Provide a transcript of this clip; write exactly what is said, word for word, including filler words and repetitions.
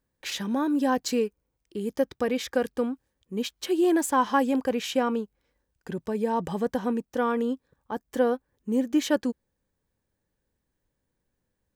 क्षमां याचे, एतत् परिष्कर्तुं निश्चयेन साहाय्यं करिष्यामि। कृपया भवतः मित्राणि अत्र निर्दिशतु।